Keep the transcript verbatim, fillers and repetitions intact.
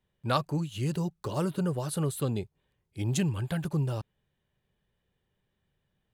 నాకు ఏదో కాలుతున్న వాసనొస్తోంది. ఇంజిన్ మంటంటుకుందా?